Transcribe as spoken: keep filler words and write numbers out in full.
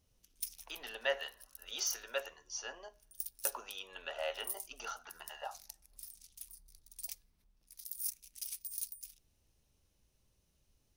inelmaden d yiselmaden-nsen akked yinemhalen i ixeddmen da.